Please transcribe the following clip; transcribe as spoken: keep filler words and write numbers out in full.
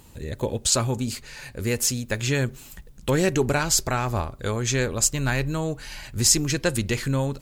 jako obsahových věcí, takže to je dobrá zpráva, jo, že vlastně najednou vy si můžete vydechnout